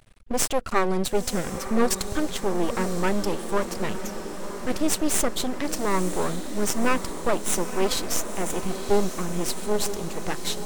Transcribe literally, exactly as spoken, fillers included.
Mister Collins returned most punctually on Monday fortnight, but his reception at Longbourn was not quite so gracious as it had been on his first introduction.